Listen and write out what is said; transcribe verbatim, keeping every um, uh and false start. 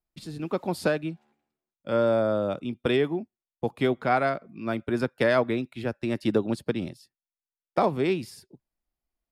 e nunca consegue uh, emprego porque o cara na empresa quer alguém que já tenha tido alguma experiência. Talvez